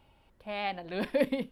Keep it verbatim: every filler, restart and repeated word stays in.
แค่นั้นเลย